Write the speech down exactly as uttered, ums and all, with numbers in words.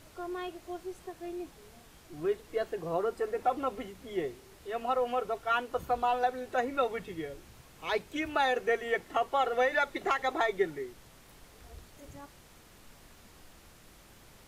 कमाई की कोशिश तो कइले बैठतिया से घरो चलते तब न बुझतिए एमहर उमर दुकान पर सामान लाबे तही में बैठ गेल आई की मार देली एक थप्पड़ वहीरा पिता के भाग गेल